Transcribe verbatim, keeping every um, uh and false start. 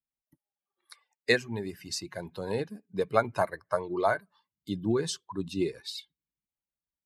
És un edifici cantoner de planta rectangular i dues crugies.